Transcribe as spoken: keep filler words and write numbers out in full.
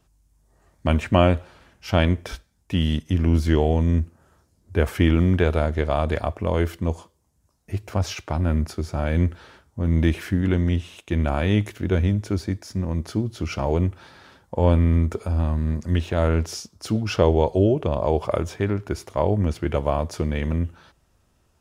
Manchmal scheint die Illusion, der Film, der da gerade abläuft, noch etwas spannend zu sein und ich fühle mich geneigt, wieder hinzusitzen und zuzuschauen und ähm, mich als Zuschauer oder auch als Held des Traumes wieder wahrzunehmen.